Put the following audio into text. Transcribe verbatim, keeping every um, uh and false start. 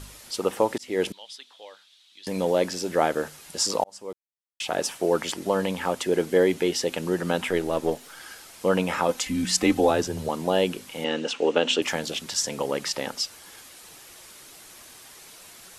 So the focus here is mostly core, using the legs as a driver. This is also a exercise for just learning how to, at a very basic and rudimentary level, learning how to stabilize in one leg, and this will eventually transition to single leg stance.